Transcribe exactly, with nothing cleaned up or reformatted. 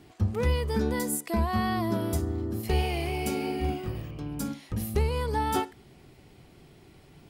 Breathe in the sky. Feel, feel like